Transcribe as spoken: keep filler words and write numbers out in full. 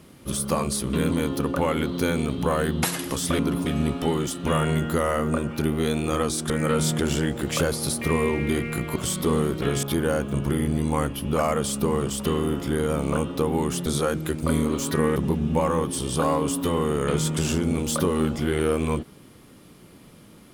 Станции, время метрополитена, проеб последних не поезд, проникаю внутривенно. Раскрой, расскажи, как счастье строил, где как стоит растерять, но принимать удары стоит. Стоит ли оно того, что знать, как мир устроит, чтобы бороться за устой? Расскажи нам, стоит ли оно